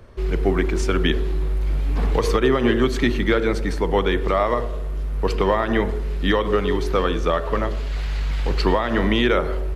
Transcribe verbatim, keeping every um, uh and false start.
Republike Srbije, ostvarivanju ljudskih i građanskih sloboda i prava, poštovanju i odbrani Ustava i zakona, očuvanju mira